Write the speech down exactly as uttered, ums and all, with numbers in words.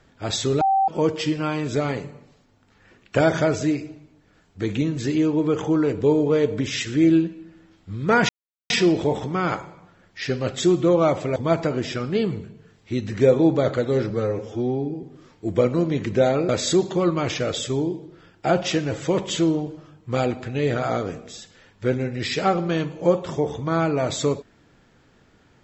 הסולם עוד שיניים זין, תחזי, בגין זעירו וכו'. בואו ראה, בשביל משהו חוכמה שמצאו דור ההפלגמת הראשונים, התגרו בהקדוש ברוך הוא ובנו מגדל, עשו כל מה שעשו עד שנפוצו מעל פני הארץ, ולא נשאר מהם עוד חוכמה לעשות